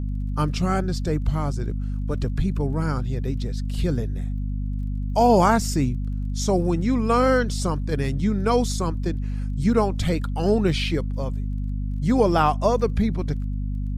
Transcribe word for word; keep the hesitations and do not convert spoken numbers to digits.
I'm trying to stay positive, but the people around here, they just killing that. Oh, I see. So when you learn something and you know something, you don't take ownership of it. You allow other people to